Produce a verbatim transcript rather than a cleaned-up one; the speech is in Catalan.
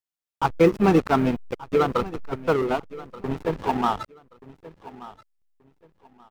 Aquells medicaments que activen receptors cel·lulars es coneixen com a